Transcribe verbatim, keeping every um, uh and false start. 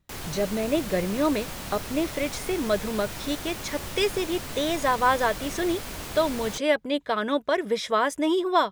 जब मैंने गर्मियों में अपने फ्रिज से मधुमक्खी के छत्ते से भी तेज आवाज आती सुनी तो मुझे अपने कानों पर विश्वास नहीं हुआ।